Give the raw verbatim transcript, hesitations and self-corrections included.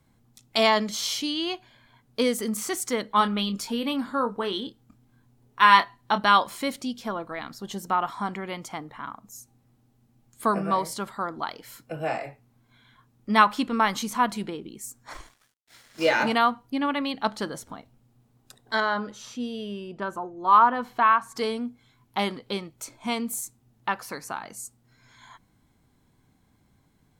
And she is insistent on maintaining her weight at about fifty kilograms, which is about one hundred ten pounds, for okay. most of her life. Okay. Now, keep in mind, she's had two babies. Yeah. You know? You know what I mean? Up to this point. Um, she does a lot of fasting and intense exercise.